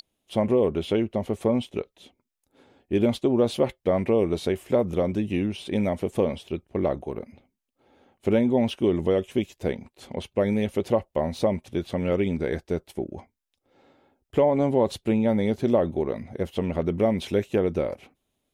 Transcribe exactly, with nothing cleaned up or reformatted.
som rörde sig utanför fönstret. I den stora svärtan rörde sig fladdrande ljus innanför fönstret på laggården. För en gångs skull var jag kvicktänkt och sprang ner för trappan samtidigt som jag ringde ett ett två. Planen var att springa ner till laggården eftersom jag hade brandsläckare där.